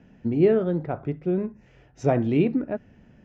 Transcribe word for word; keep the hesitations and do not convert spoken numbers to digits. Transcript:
mehreren Kapiteln sein Leben erzählt